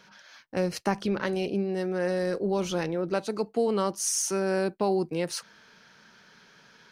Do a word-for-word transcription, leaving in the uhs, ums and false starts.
w takim, a nie innym ułożeniu? Dlaczego północ, południe, wschód?